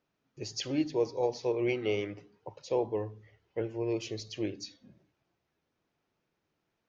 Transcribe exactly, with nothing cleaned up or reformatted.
The street was also renamed October Revolution Street.